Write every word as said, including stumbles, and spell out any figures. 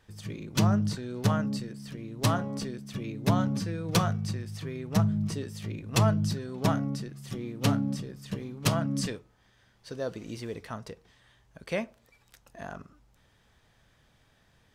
Three, one, two, one, two, three, one, two, three, one, two, one, two, three, one, two, three, one, two, one, two, three, one, two, three, one, two. So that'll be the easy way to count it. Okay. Um,